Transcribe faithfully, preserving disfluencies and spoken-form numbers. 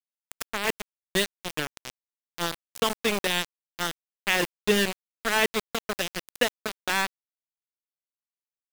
um, something that uh, has been tragic, something that has set them back.